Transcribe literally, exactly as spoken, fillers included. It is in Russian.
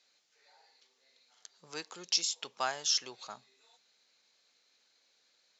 выключись тупая шлюха